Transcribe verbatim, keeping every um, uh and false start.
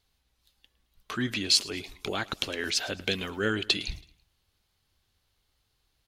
Previously, black players had been a rarity.